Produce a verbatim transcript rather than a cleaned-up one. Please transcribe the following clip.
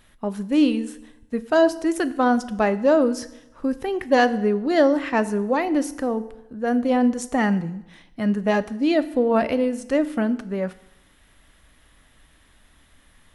Of these, the first is advanced by those who think that the will has a wider scope than the understanding, and that therefore it is different therefore